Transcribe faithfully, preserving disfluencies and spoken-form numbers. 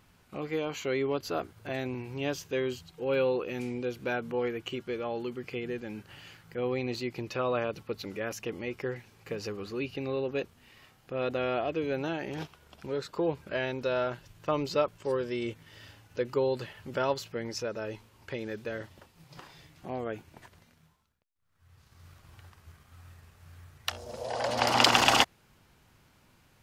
Okay, I'll show you what's up. And yes, there's oil in this bad boy to keep it all lubricated and going. As you can tell, I had to put some gasket maker because it was leaking a little bit. But uh, other than that, yeah, it looks cool. And uh, thumbs up for the the gold valve springs that I painted there. Alright.